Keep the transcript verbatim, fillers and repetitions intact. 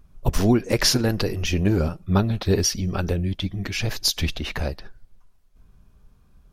Obwohl exzellenter Ingenieur, mangelte es ihm an der nötigen Geschäftstüchtigkeit.